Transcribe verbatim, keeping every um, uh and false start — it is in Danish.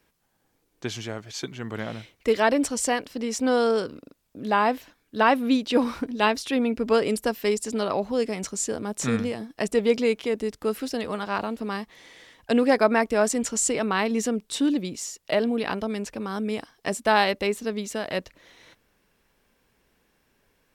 Det synes jeg er sindssygt imponerende. Det er ret interessant, fordi sådan noget live, live video, livestreaming på både Insta og Face, det er sådan noget, der overhovedet ikke har interesseret mig tidligere. Mm. Altså det er virkelig ikke, det er gået fuldstændig under radaren for mig. Og nu kan jeg godt mærke, at det også interesserer mig, ligesom tydeligvis alle mulige andre mennesker meget mere. Altså der er data, der viser, at